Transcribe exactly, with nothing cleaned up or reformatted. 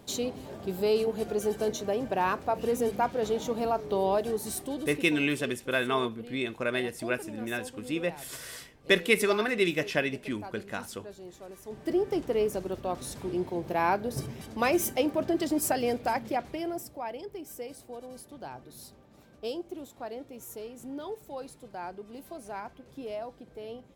que veio um representante da Embrapa apresentar para a gente o relatório, os estudos. Perché non li usa per sperare nuove O P P ancora meglio assicurarsi determinate esclusive? Perché secondo me ne devi cacciare di più in quel caso. São trinta e três agrotóxicos encontrados, mas é importante a gente salientar que apenas quarenta e seis foram estudados. Entre os quarenta e seis não foi estudado o glifosato, que é o que tem